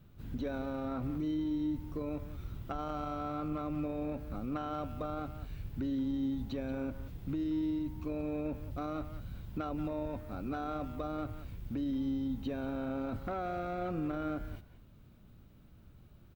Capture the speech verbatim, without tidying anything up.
Jamiko anamo anaba bija biko anamo anaba bija hana